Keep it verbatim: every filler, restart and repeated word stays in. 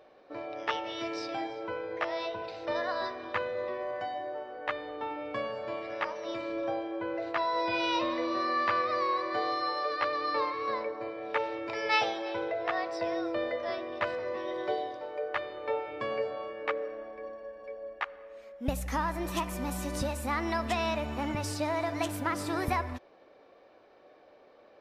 Missed calls and text messages, I know better than this. Should've laced my shoes up.